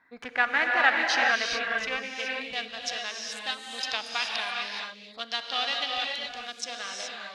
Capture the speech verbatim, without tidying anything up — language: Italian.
Politicamente era vicino alle posizioni dell'internazionalista Mustafa Kamil, fondatore del Partito Nazionale.